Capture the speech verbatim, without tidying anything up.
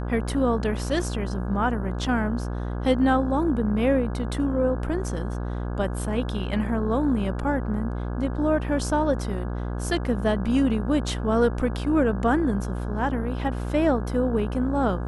Her two older sisters of moderate charms had now long been married to two royal princes, but Psyche, in her lonely apartment, deplored her solitude, sick of that beauty which, while it procured abundance of flattery, had failed to awaken love.